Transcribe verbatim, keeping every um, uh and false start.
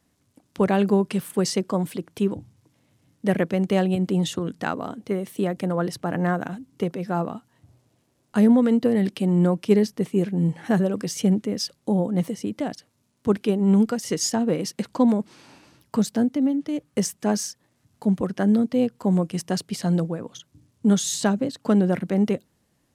por algo que fuese conflictivo. De repente alguien te insultaba, te decía que no vales para nada, te pegaba. Hay un momento en el que no quieres decir nada de lo que sientes o necesitas, porque nunca se sabe. Es, es como constantemente estás comportándote como que estás pisando huevos. No sabes cuando de repente